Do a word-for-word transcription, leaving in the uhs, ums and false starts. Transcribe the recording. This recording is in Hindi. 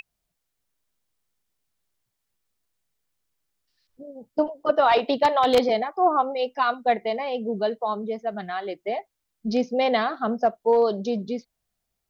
तुमको तो आईटी का नॉलेज है ना, तो हम एक काम करते हैं ना, एक गूगल फॉर्म जैसा बना लेते हैं जिसमें ना हम सबको जिस जिस